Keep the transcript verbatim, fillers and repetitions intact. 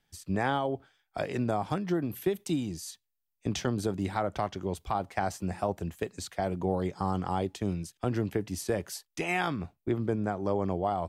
It's now uh, in the one hundred fifties in terms of the How to Talk to Girls podcast in the health and fitness category on iTunes. one hundred fifty-six. Damn, we haven't been that low in a while.